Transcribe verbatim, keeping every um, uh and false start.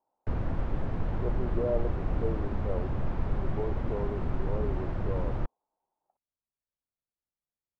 Looking down at the sailing house, the boy saw that the oil was gone.